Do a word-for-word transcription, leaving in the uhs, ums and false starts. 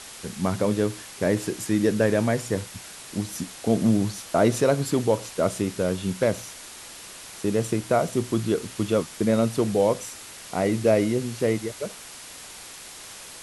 Marcar um dia, que aí se- seria, daria mais certo. O, se- com, o, aí será que o seu box aceita Gympass? Se ele aceitasse, eu podia, podia treinar no seu box, aí daí a gente já iria pra